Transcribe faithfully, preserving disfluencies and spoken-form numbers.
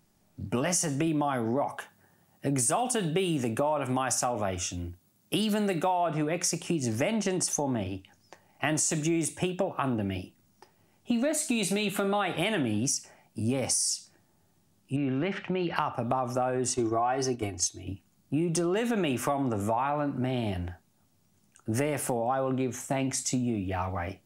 Blessed be my rock. Exalted be the God of my salvation, even the God who executes vengeance for me and subdues people under me. He rescues me from my enemies. Yes, you lift me up above those who rise against me. You deliver me from the violent man. Therefore I will give thanks to you, Yahweh.